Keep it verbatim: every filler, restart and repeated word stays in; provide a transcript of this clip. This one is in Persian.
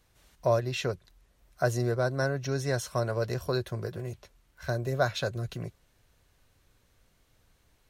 عالی شد. از این به بعد من رو جزئی از خانواده خودتون بدونید. خنده وحشتناکی می